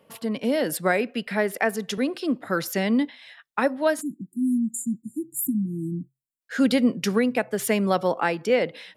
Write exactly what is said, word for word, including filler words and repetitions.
Often is, right? Because as a drinking person, I wasn't going to pick someone who didn't drink at the same level I did.